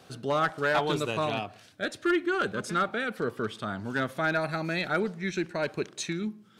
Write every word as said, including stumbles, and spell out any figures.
This block wrapped in the that poly. Job? That's pretty good. That's okay. Not bad for a first time. We're going to find out how many. I would usually probably put two